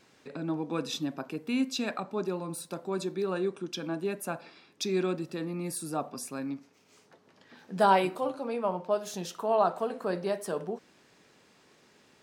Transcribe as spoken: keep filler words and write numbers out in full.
novogodišnje paketiće, a podjelom su također bila i uključena djeca čiji roditelji nisu zaposleni. Da, i koliko mi imamo područnih škola, koliko je djece obuhvaćeno?